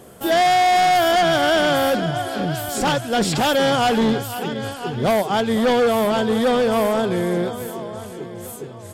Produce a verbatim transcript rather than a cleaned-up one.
صد لشکر علی یا علی یا علی یا علی